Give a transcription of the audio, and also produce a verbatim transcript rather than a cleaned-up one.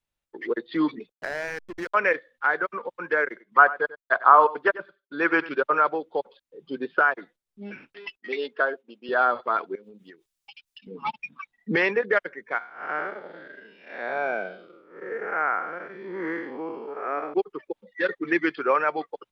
will sue me. And to be honest, I don't own Derek, but uh, I'll just leave it to the Honorable Court to decide. Me can be beyond what we will do. Me and the Derek can go to court, just to leave it to the Honorable Court.